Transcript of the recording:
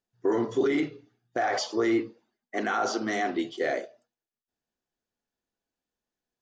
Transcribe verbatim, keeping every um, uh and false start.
Broomfleet, Faxfleet, and Ozymandias.